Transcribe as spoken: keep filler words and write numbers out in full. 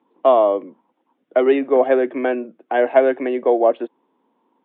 Um, I really go highly recommend. I highly recommend you go watch this.